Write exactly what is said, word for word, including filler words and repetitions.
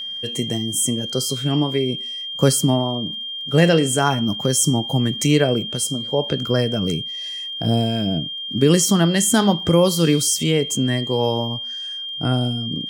Dirty Dancinga, to su filmovi koje smo gledali zajedno, koje smo komentirali, pa smo ih opet gledali. E, bili su nam ne samo prozori u svijet, nego e,